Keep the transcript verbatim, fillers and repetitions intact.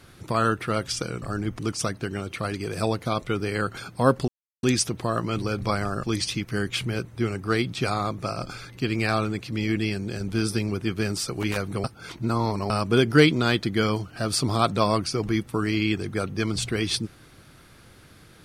fire trucks. Our new looks like they're going to try to get a helicopter there. Our police department, led by our police chief, Eric Schmidt, doing a great job uh, getting out in the community and, and visiting with the events that we have going on. Uh, but a great night to go. Have some hot dogs. They'll be free. They've got a demonstration.